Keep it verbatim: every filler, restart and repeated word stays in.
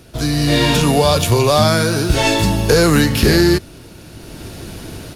These watchful eyes, every case.